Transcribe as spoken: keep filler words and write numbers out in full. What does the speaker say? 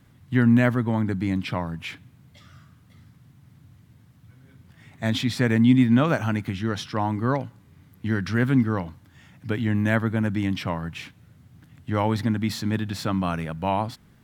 you're never going to be in charge. And she said, and you need to know that, honey, because you're a strong girl. You're a driven girl, but you're never going to be in charge. You're always going to be submitted to somebody, a boss,